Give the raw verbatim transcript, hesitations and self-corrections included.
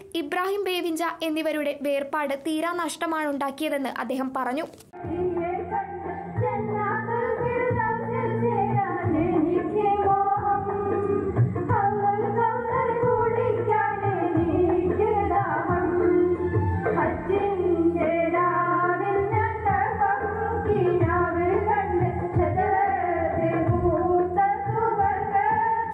ഇബ്രാഹിം ബേവിഞ്ച എന്നിവരുടെ വേർപാട് തീരാ നഷ്ടമാണ് ഉണ്ടാക്കിയതെന്ന് അദ്ദേഹം പറഞ്ഞു.